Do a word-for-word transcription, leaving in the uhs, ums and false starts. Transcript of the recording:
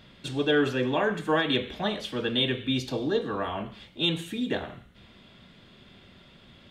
Well, there's a large variety of plants for the native bees to live around and feed on.